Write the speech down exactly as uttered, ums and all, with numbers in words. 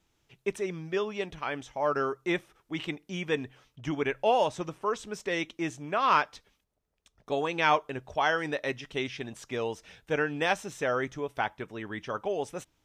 It's a million times harder if we can even do it at all. So the first mistake is not going out and acquiring the education and skills that are necessary to effectively reach our goals. The